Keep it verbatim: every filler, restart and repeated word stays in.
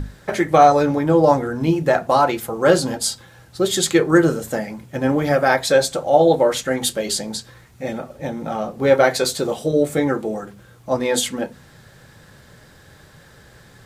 Electric violin, we no longer need that body for resonance, so let's just get rid of the thing, and then we have access to all of our string spacings, and, and uh, we have access to the whole fingerboard on the instrument.